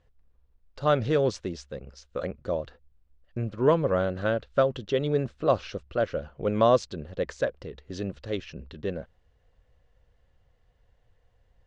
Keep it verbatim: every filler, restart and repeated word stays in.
Time heals these things, thank God, and Romoran had felt a genuine flush of pleasure when Marston had accepted his invitation to dinner.